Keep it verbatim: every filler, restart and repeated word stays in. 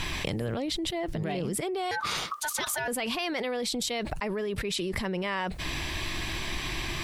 Into the relationship and right. it was ended. So I was like, hey, I'm in a relationship. I really appreciate you coming up.